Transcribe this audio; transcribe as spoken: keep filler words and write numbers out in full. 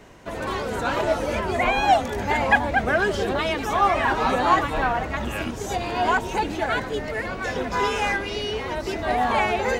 Where is she? I am sorry. Oh my God, I got to see last picture. Happy birthday, Jerry. Happy birthday.